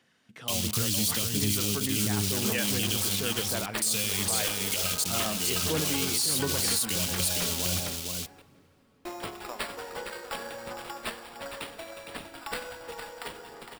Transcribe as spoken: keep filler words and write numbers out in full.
Crazy stuff is for Newcastle yeah. with yeah. the service that I don't know um, it's going to be it's going to look like it's going to be